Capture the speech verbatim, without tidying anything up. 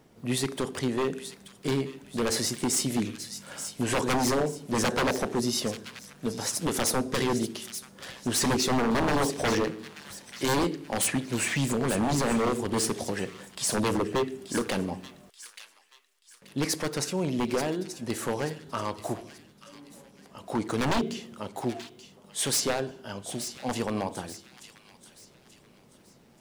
du secteur privé et de la société civile. Nous organisons des appels à propositions de, de façon périodique. Nous sélectionnons les meilleurs projets et ensuite nous suivons la mise en œuvre de ces projets qui sont développés localement. L'exploitation illégale des forêts a un coût. Un coût économique, un coût social et un coût environnemental.